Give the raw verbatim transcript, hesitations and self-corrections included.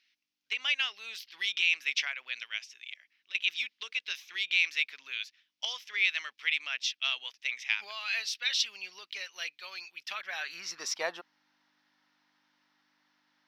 they might not lose three games they try to win the rest of the year. Like, if you look at the three games they could lose, all three of them are pretty much, uh, well, things happen. Well, especially when you look at, like, going, we talked about how easy the schedule